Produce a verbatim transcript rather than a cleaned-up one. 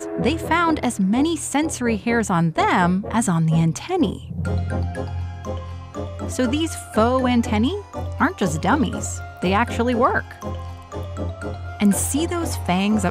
they found as many sensory hairs on them as on the antennae. So these faux antennae aren't just dummies, they actually work. And see those fangs up